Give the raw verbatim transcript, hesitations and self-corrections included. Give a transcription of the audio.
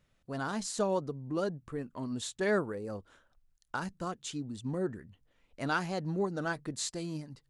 When I saw the blood print on the stair rail, I thought she was murdered, and I had more than I could stand.